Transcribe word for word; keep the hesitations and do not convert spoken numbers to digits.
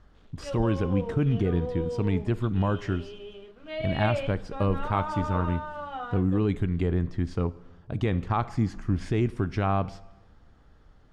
stories that we couldn't get into, so many different marchers and aspects of Coxey's army that we really couldn't get into. So again, Coxey's Crusade for Jobs.